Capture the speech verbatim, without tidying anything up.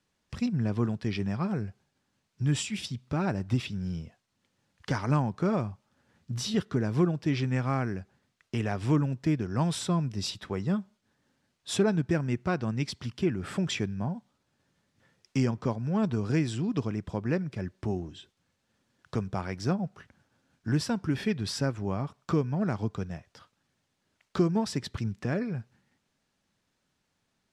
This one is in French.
prime la volonté générale ne suffit pas à la définir. Car là encore, dire que la volonté générale est la volonté de l'ensemble des citoyens, cela ne permet pas d'en expliquer le fonctionnement et encore moins de résoudre les problèmes qu'elle pose, comme par exemple le simple fait de savoir comment la reconnaître. Comment s'exprime-t-elle ?